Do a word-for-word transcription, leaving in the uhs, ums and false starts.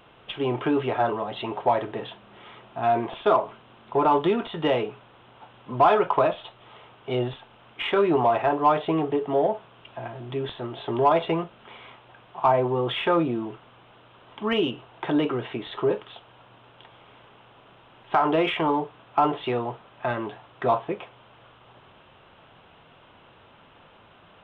actually improve your handwriting quite a bit. Um, so, what I'll do today, by request, is show you my handwriting a bit more, uh, do some, some writing. I will show you three calligraphy scripts: Foundational, Uncial, and Gothic.